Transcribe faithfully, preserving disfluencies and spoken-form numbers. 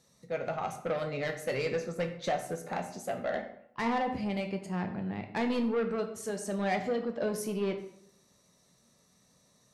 to go to the hospital in New York City. This was like just this past December. I had a panic attack when I, I mean, we're both so similar. I feel like with O C D, it